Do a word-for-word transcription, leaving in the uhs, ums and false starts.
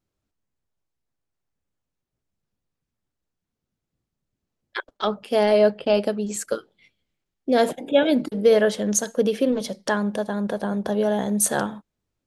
Ok, ok, capisco. No, effettivamente è vero, c'è un sacco di film, c'è tanta, tanta, tanta violenza.